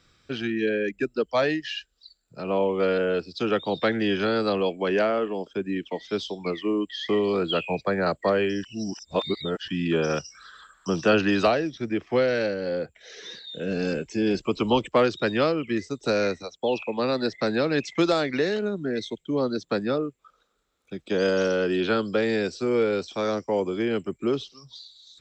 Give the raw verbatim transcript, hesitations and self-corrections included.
J'ai euh, guide de pêche. Alors, euh, c'est ça, j'accompagne les gens dans leur voyage. On fait des forfaits sur mesure, tout ça. J'accompagne à la pêche. Puis, euh, en même temps, je les aide, parce que des fois, euh, euh, c'est pas tout le monde qui parle espagnol. Puis ça, ça, ça se passe pas mal en espagnol. Un petit peu d'anglais, là, mais surtout en espagnol. Fait que euh, les gens aiment bien ça, euh, se faire encadrer un peu plus, là.